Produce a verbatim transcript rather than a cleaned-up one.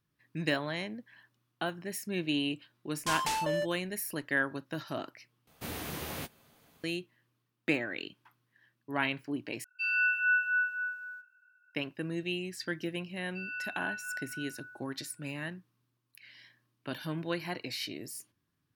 villain of this movie was not Homeboy and the Slicker with the hook. Barry. Ryan Phillippe. Thank the movies for giving him to us because he is a gorgeous man. But Homeboy had issues.